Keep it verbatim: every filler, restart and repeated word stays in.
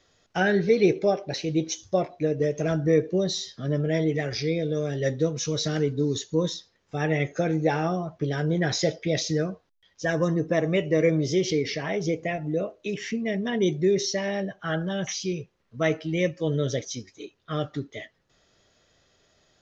Enlever les portes, parce qu'il y a des petites portes là, de trente-deux pouces. On aimerait l'élargir, là, le double soixante-douze pouces. Faire un corridor, puis l'emmener dans cette pièce-là. Ça va nous permettre de remiser ces chaises et tables-là. Et finalement, les deux salles en entier vont être libres pour nos activités, en tout temps.